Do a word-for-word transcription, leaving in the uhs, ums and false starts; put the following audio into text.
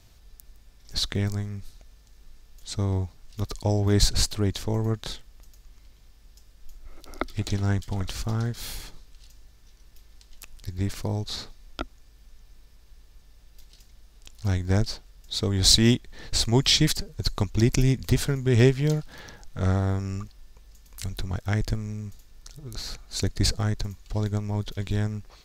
scaling, so not always straightforward. eighty-nine point five, the default, like that. So you see, smooth shift, a completely different behavior. Um, onto my item, select this item, polygon mode again,